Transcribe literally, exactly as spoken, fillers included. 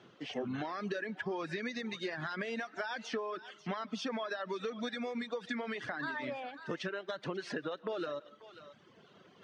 خب ما هم داریم توضیح میدیم دیگه. همه اینا قطع شد، ما هم پیش مادر بزرگ بودیم و میگفتیم و میخندیدیم. آره. تو چرا انقدر تون صدات بالا؟